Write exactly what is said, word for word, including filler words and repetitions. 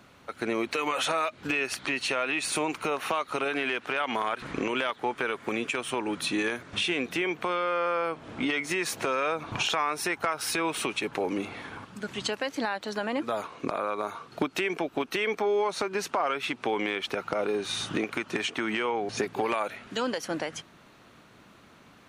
Dacă ne uităm așa de specialiști, sunt că fac rănile prea mari, nu le acoperă cu nicio soluție și în timp există șanse ca să se usuce pomii. Vă pricepeți la acest domeniu? Da, da, da, da. Cu timpul, cu timpul o să dispară și pomii ăștia care, din câte știu eu, seculari. De unde sunteți?